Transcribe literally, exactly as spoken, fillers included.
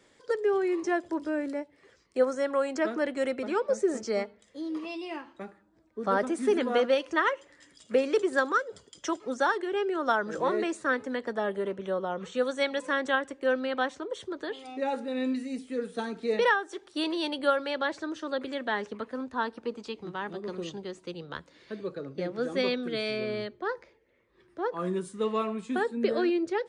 Bir oyuncak bu böyle. Yavuz Emre oyuncakları bak, görebiliyor bak, mu sizce? İmreniyor. Bak. Fatih Selim bebekler belli bir zaman çok uzağa göremiyorlarmış. Evet. on beş santime kadar görebiliyorlarmış. Yavuz Emre sence artık görmeye başlamış mıdır? Evet. Biraz mememizi istiyoruz sanki. Birazcık yeni yeni görmeye başlamış olabilir belki. Bakalım takip edecek mi? Ver bakalım, bakalım. Şunu göstereyim ben. Hadi bakalım. Yavuz Emre bak. Bak. Aynası da varmış üstünde. Bak bir oyuncak